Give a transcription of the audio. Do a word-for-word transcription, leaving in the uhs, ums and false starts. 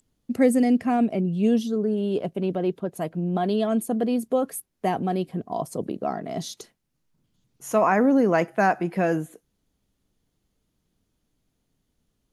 prison income. And usually if anybody puts like money on somebody's books, that money can also be garnished. So I really like that because